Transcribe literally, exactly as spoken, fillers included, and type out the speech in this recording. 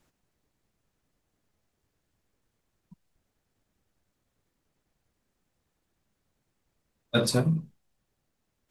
আচ্ছা।